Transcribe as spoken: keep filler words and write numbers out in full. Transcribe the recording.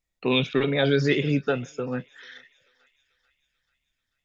Pelo menos para mim às vezes é irritante também.